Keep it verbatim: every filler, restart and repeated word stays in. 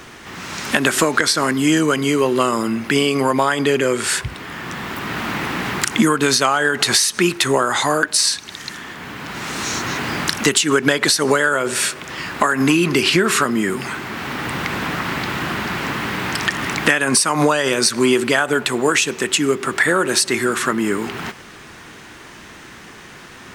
and to focus on you and you alone, being reminded of your desire to speak to our hearts, that you would make us aware of our need to hear from you, that in some way as we have gathered to worship, that you have prepared us to hear from you.